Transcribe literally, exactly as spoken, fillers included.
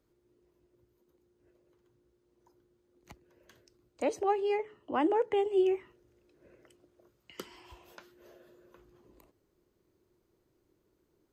There's more here. One more pin here.